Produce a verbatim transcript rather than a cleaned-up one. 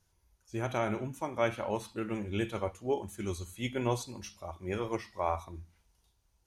Sie hatte eine umfangreiche Ausbildung in Literatur und Philosophie genossen und sprach mehrere Sprachen.